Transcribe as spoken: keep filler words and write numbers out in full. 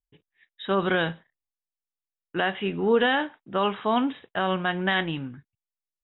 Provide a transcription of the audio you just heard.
sobre la figura d'Alfons el Magnànim.